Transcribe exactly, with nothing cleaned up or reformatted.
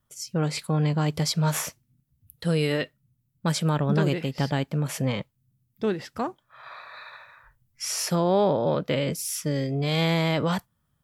よろしくお願いいたします。というマシュマロを投げていただいてますね。どうですか？そうですね。